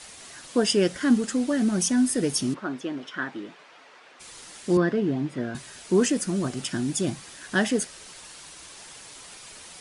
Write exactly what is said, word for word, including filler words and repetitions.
或是看不出外貌相似的情况间的差别。我的原则不是从我的成见，而是